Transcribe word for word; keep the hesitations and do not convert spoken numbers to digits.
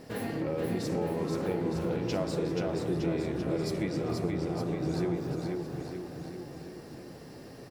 Mi smo z tem časom tudi razpisali, razpisali, razpisali.